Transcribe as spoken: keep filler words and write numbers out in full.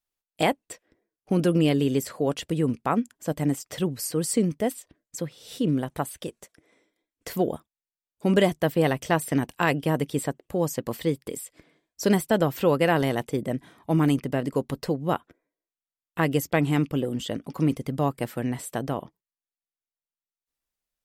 ett. Hon drog ner Lillys shorts på jumpan så att hennes trosor syntes. Så himla taskigt. två. Hon berättade för hela klassen att Agge hade kissat på sig på fritids. Så nästa dag frågade alla hela tiden om han inte behövde gå på toa. Agge sprang hem på lunchen och kom inte tillbaka för nästa dag.